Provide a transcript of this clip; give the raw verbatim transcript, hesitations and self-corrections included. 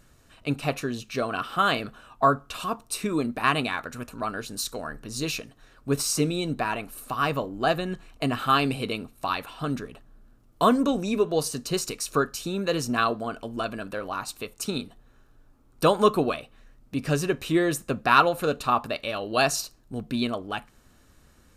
and catchers Jonah Heim are top two in batting average with runners in scoring position, with Semien batting five eleven and Heim hitting five hundred. Unbelievable statistics for a team that has now won eleven of their last fifteen. Don't look away, because it appears that the battle for the top of the A L West will be an elect.